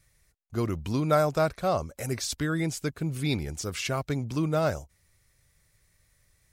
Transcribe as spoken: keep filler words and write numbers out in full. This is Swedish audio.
Go to Blue Nile dot com and experience the convenience of shopping Blue Nile.